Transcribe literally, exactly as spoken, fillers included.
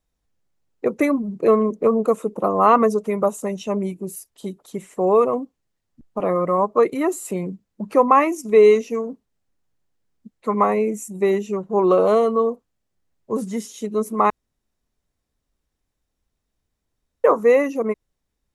Eu tenho, eu, eu nunca fui para lá, mas eu tenho bastante amigos que, que foram para a Europa. E assim, o que eu mais vejo, o que eu mais vejo rolando, os destinos mais eu vejo,